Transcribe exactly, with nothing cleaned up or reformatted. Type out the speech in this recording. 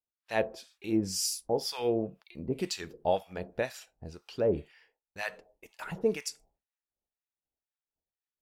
that is also indicative of Macbeth as a play. That it, I think it's